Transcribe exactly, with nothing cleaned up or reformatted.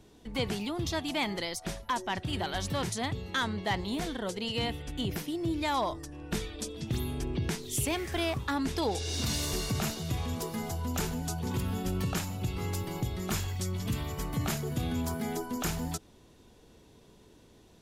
De dilluns a divendres, a partir de les dotze, amb Daniel Rodríguez i Fini Lleó. Sempre amb tu.